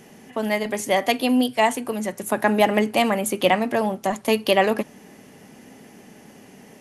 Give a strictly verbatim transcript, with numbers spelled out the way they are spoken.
Ponerte, presentaste aquí en mi casa y comenzaste fue a cambiarme el tema, ni siquiera me preguntaste qué era lo que